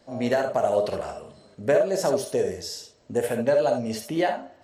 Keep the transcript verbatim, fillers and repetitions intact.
mirar para otro lado. Verles a ustedes defender la amnistía